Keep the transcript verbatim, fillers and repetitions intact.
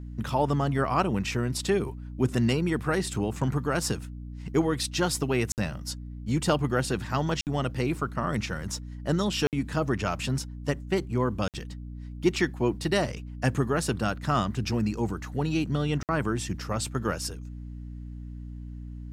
And call them on your auto insurance too with the Name Your Price tool from Progressive. It works just the way it sounds. You tell Progressive how much you want to pay for car insurance, and they'll show you coverage options that fit your budget. Get your quote today at Progressive dot com to join the over twenty-eight million drivers who trust Progressive.